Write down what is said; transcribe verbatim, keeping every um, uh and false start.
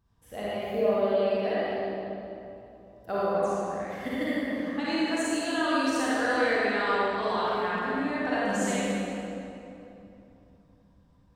And I feel really good overall so far. I mean, because even though you said earlier, you know, a lot can happen here, but at the same